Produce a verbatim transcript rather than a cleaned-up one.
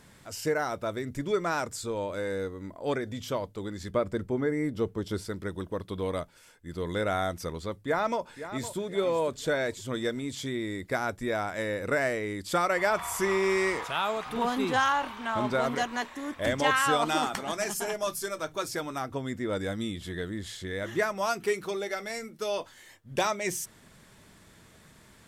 Serata ventidue marzo, eh, ore diciotto, quindi si parte il pomeriggio, poi c'è sempre quel quarto d'ora di tolleranza, lo sappiamo. Siamo, in studio c'è, ci sono gli amici Katia e Ray. Ciao ragazzi! Ciao a tutti! Buongiorno, buongiorno, buongiorno a tutti. È emozionato, non essere emozionato, qua siamo una comitiva di amici, capisci? E abbiamo anche in collegamento da Messina.